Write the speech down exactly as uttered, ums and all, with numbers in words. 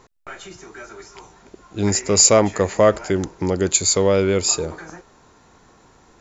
инстасамка факты многочасовая версия